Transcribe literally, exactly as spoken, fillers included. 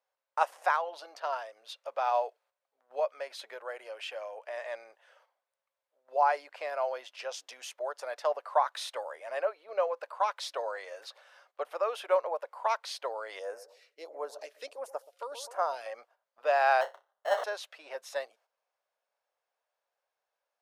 a thousand times about what makes a good radio show and, and why you can't always just do sports, and I tell the Crocs story. And I know you know what the Crocs story is, but for those who don't know what the Crocs story is, it was, I think it was the first time that S S P had sent